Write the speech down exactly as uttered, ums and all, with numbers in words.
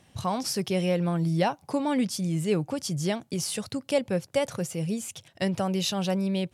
Comprendre ce qu'est réellement l'I A, comment l'utiliser au quotidien et surtout quels peuvent être ses risques. Un temps d'échange animé